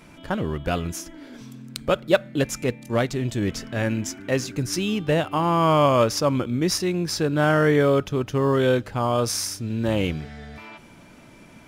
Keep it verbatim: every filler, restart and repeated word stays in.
kind of rebalanced. But yep, let's get right into it. And as you can see, there are some missing scenario tutorial cars name.